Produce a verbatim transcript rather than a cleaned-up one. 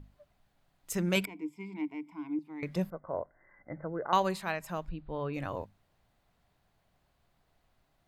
to make a decision at that time is very difficult. And so we always try to tell people, you know,